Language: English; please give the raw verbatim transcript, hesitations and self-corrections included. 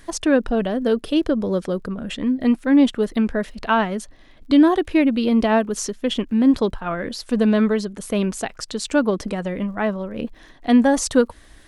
Gasteropoda, though capable of locomotion and furnished with imperfect eyes, do not appear to be endowed with sufficient mental powers for the members of the same sex to struggle together in rivalry, and thus to acquire